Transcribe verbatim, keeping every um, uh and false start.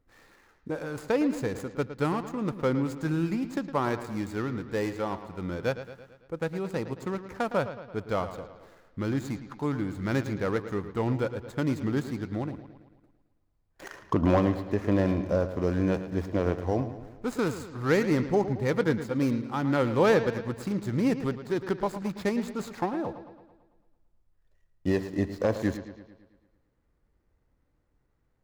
Uh, Thane says that the data on the phone was deleted by its user in the days after the murder, but that he was able to recover the data. Malusi Kulu is Managing Director of Donda Attorneys. Malusi, good morning. Good morning, Stephen, and uh, to the listener at home. This is really important evidence. I mean, I'm no lawyer, but it would seem to me it, would, it could possibly change this trial. Yes, it's as you